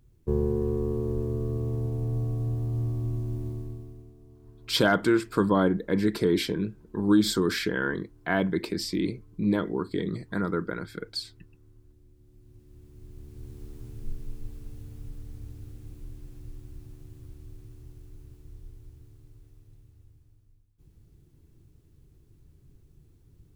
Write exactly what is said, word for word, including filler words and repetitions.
Chapters provided education, resource sharing, advocacy, networking, and other benefits.